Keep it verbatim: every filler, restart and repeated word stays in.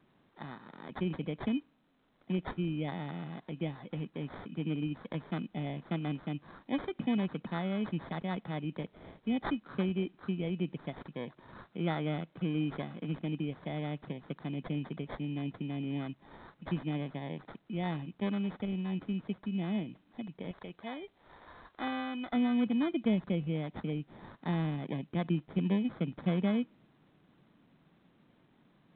كيف تدخن في yeah generally some some nonsense. That's the point of the prior the satellite party that we actually created created the festival. Yeah yeah please uh, it was going to be a sad actress that kind of changed the diction in nineteen ninety-one, which is not a guy. Yeah, born on this day in nineteen fifty-nine. Happy birthday, Kai. Um, along with another birthday here actually, uh, yeah, Debbie Kimball from Payday.